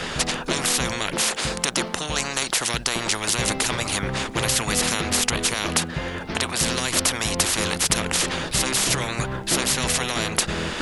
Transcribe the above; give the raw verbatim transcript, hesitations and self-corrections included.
Oh, so much, that the appalling nature of our danger was overcoming him when I saw his hand stretch out. But it was life to me to feel its touch, so strong, so self-reliant.